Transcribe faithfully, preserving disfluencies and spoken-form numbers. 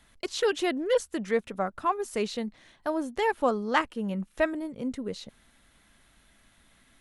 It showed she had missed the drift of our conversation and was therefore lacking in feminine intuition.